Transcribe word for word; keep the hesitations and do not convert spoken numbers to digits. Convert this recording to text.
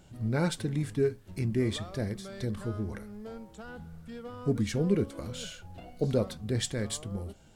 naaste liefde in deze tijd ten gehore. Hoe bijzonder het was om dat destijds te mogen